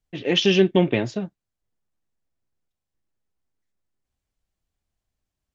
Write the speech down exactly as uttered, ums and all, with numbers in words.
Esta gente não pensa?